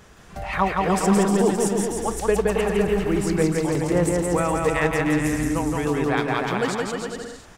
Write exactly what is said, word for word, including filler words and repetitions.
How awesome is this? What's better than having three screens on your desk? Well, the answer is not really that much.